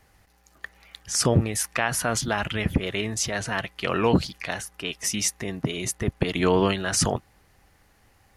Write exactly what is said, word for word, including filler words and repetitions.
Son escasas las referencias arqueológicas que existen de este período en la zona.